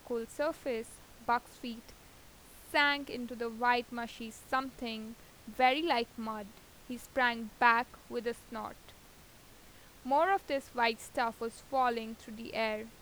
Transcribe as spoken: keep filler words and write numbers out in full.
cool surface. Buck's feet sank into the white mushy something very like mud. He sprang back with a snort. More of this white stuff was falling through the air.